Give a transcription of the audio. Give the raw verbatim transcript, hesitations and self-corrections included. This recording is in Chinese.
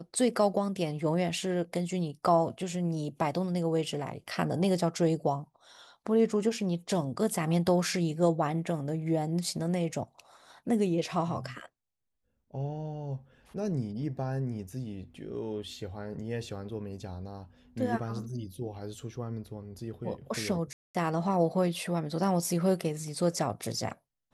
最高光点永远是根据你高，就是你摆动的那个位置来看的，那个叫追光。玻璃珠就是你整个甲面都是一个完整的圆形的那种，那个也超好看。哦，那你一般你自己就喜欢，你也喜欢做美甲，那你一对啊，般是自己做还是出去外面做？你自己会会有？我我手指甲的话，我会去外面做，但我自己会给自己做脚指甲。